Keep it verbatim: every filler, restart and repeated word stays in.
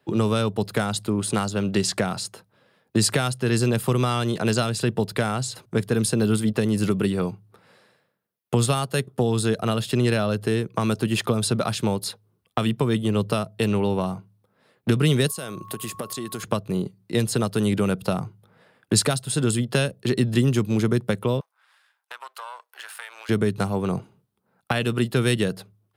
nového podcastu s názvem Discast. Discast je ryze neformální a nezávislý podcast, ve kterém se nedozvíte nic dobrýho. Pozlátek, pózy a naleštěný reality máme totiž kolem sebe až moc a výpovědní nota je nulová. Dobrým věcem totiž patří i to špatný, jen se na to nikdo neptá. V Discastu se dozvíte, že i dream job může být peklo, nebo to, že fame může být na hovno. A je dobrý to vědět,